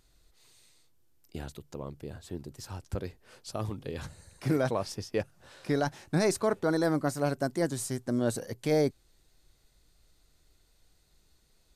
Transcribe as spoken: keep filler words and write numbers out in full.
ihastuttavampia syntetisaattorisoundeja, kyllä. Klassisia. Kyllä. No hei, Scorpionin levyn kanssa lähdetään tietysti sitten myös keik.